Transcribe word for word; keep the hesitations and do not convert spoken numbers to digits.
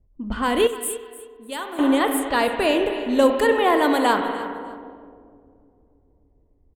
भारीच! या महिन्यात स्टायपेंड लवकर मिळाला मला.